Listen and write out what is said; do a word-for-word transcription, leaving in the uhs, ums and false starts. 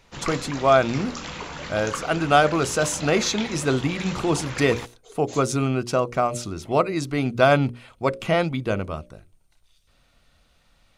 twenty-one. Uh, it's undeniable. Assassination is the leading cause of death for KwaZulu-Natal councillors. What is being done? What can be done about that?